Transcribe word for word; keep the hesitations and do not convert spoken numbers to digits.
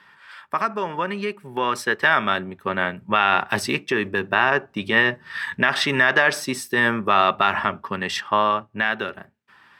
فقط به عنوان یک واسطه عمل میکنن و از یک جای به بعد دیگه نقشی نه در سیستم و برهم کنش ها ندارن.